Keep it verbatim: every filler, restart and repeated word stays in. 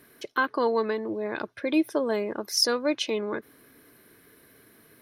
Aqua women wear a pretty fillet of silver chainwork.